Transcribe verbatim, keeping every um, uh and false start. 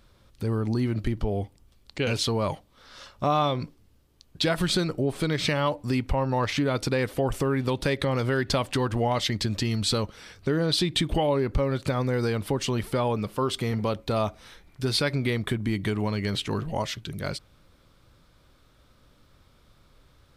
They were leaving people Good. S O L. Um, Jefferson will finish out the Par-Mar shootout today at four thirty. They'll take on a very tough George Washington team. So they're going to see two quality opponents down there. They unfortunately fell in the first game, but uh, the second game could be a good one against George Washington, guys.